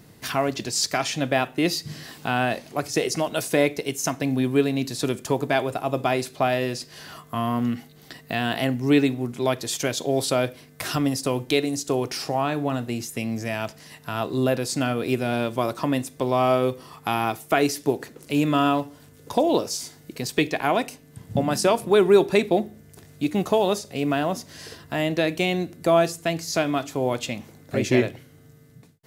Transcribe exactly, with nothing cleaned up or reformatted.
encourage a discussion about this. Uh, like I said, it's not an effect, it's something we really need to sort of talk about with other bass players. Um, uh, and really would like to stress also, come in store, get in store, try one of these things out. Uh, let us know either via the comments below, uh, Facebook, email, call us. You can speak to Alec or myself. We're real people. You can call us, email us. And again, guys, thanks so much for watching. Appreciate it.